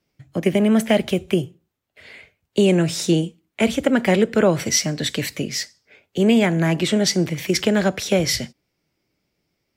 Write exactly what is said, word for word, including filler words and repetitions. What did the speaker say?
ότι δεν είμαστε αρκετοί. Η ενοχή έρχεται με καλή πρόθεση αν το σκεφτείς. Είναι η ανάγκη σου να συνδεθείς και να αγαπιέσαι.